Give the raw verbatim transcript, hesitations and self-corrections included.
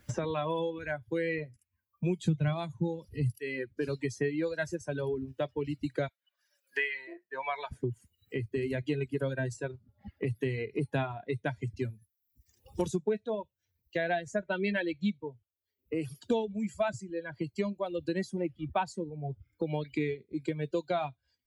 Hacer la obra fue mucho trabajo, este, pero que se dio gracias a la voluntad política de, de Omar Lafluf, este, y a quien le quiero agradecer este, esta, esta gestión. Por supuesto que agradecer también al equipo. Es todo muy fácil en la gestión cuando tenés un equipazo como, como el, que, el que me toca